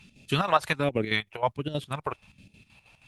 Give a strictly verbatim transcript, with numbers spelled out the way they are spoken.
Nacional más que todo, porque yo apoyo Nacional porque